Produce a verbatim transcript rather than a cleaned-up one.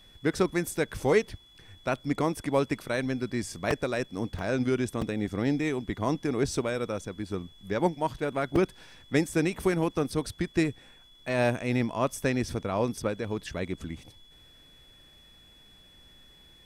Wie gesagt, wenn es dir gefällt, würde mich ganz gewaltig freuen, wenn du das weiterleiten und teilen würdest an deine Freunde und Bekannte und alles so weiter, dass ein bisschen Werbung gemacht wird, war gut. Wenn es dir nicht gefallen hat, dann sag's bitte äh, einem Arzt deines Vertrauens, weil der hat Schweigepflicht.